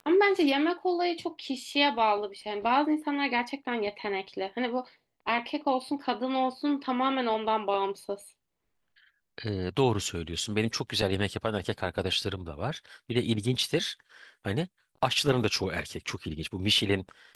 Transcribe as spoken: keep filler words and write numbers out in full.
Ama bence yemek olayı çok kişiye bağlı bir şey. Yani bazı insanlar gerçekten yetenekli. Hani bu erkek olsun kadın olsun tamamen ondan bağımsız. Ee, doğru söylüyorsun. Benim çok güzel yemek yapan erkek arkadaşlarım da var. Bir de ilginçtir. Hani aşçıların da çoğu erkek. Çok ilginç. Bu Michelin